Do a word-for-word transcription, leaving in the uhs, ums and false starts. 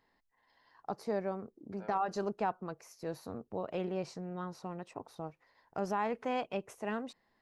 Atıyorum bir Evet. dağcılık yapmak istiyorsun. Bu elli yaşından sonra çok zor. Özellikle ekstrem